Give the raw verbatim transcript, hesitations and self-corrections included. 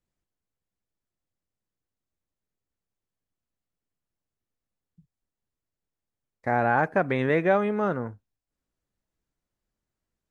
Caraca, bem legal, hein, mano?